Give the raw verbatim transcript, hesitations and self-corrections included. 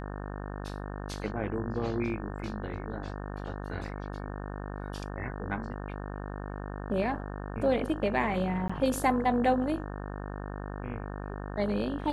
Cái bài Don't Worry của phim đấy là đoạt giải bài hát của năm đấy. Thế á, Ừ. tôi lại thích cái bài à, Hey Sam Đam Đông ấy. Ừ. Bài đấy hay